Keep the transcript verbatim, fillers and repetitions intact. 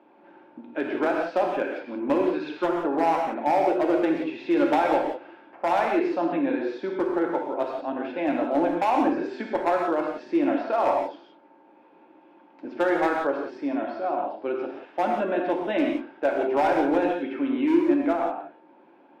address subjects. When Moses struck the rock and all the other things that you see in the Bible, pride is something that is super critical for us to understand. The only problem is it's super hard for us to see in ourselves. It's very hard for us to see in ourselves, but it's a fundamental thing that will drive a wedge between you and God.